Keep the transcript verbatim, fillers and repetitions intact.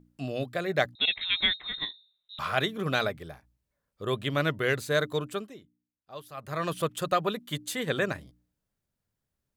ମୁଁ କାଲି ଡାକ୍ତର ଭାରି ଘୃଣା ଲାଗିଲା। ରୋଗୀମାନେ ବେଡ୍ ସେୟାର କରୁଚନ୍ତି, ଆଉ ସାଧାରଣ ସ୍ୱଚ୍ଛତା ବୋଲି କିଛି ହେଲେ ନାହିଁ।